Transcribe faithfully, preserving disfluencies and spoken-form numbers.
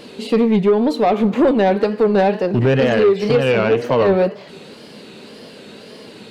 Bir sürü videomuz var. Bu nerede, bu nerede? Bu nereye ait, şu nereye ait falan. Evet.